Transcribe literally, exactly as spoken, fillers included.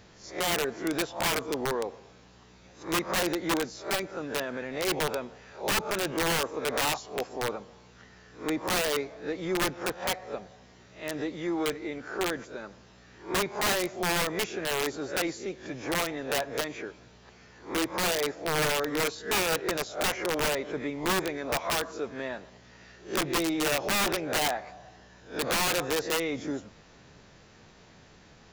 scattered through this part of the world. We pray that you would strengthen them and enable them, open a door for the gospel for them. We pray that you would protect them and that you would encourage them. We pray for missionaries as they seek to join in that venture. We pray for your Spirit in a special way to be moving in the hearts of men, to be uh, holding back the God of this age who's